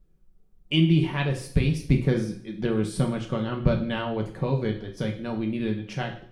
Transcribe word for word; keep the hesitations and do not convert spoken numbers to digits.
Indy had a space because there was so much going on, but now with COVID, it's like, no, we needed to attract